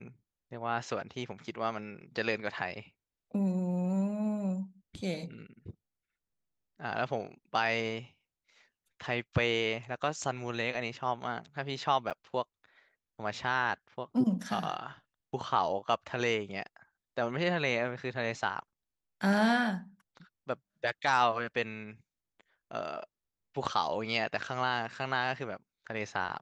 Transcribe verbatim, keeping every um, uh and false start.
เรียกว่าส่วนที่ผมคิดว่ามันเจริญกว่าไทยอืมโอเคอืมอ่าแล้วผมไปไทเปแล้วก็ซันมูเล็กอันนี้ชอบมากถ้าพี่ชอบแบบพวกธรรมชาติพวกเอ่ออืมค่ะภูเขากับทะเลอย่างเงี้ยแต่มันไม่ใช่ทะเลมันคือทะเลสาบอ่าแบบแบ็กกราวด์จะเป็นเอ่อภูเขาอย่างเงี้ยแต่ข้างล่างข้างหน้าก็คือแบบทะเลสาบ